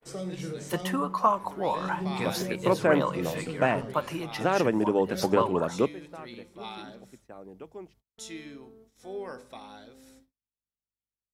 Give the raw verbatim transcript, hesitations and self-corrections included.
The two o'clock war gives the Israeli figure, but the Egyptian one is lower. Two, four, five.